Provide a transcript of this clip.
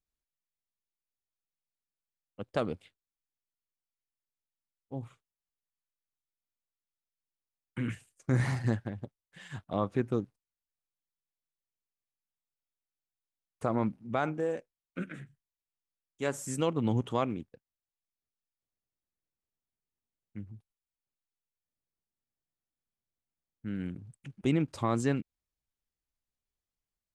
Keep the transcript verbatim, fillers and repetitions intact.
E, tabii ki. Of. Afiyet olsun. Tamam. Ben de ya sizin orada nohut var mıydı? Hı hı. Hmm. Benim taze